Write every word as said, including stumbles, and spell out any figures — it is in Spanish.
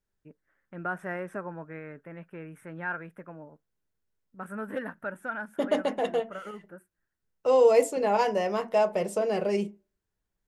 Y en base a eso, como que tenés que diseñar, viste, como basándote en las personas, obviamente, en los productos. Oh, es una banda, además cada persona re